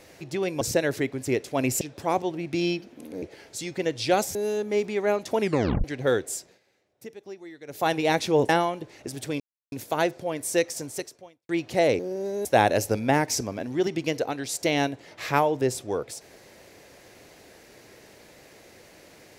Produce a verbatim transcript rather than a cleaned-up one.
doing my center frequency at twenty should probably be, so you can adjust uh, maybe around twenty hundred hertz. Typically where you're going to find the actual sound is between five point six and six point three K. That as the maximum and really begin to understand how this works.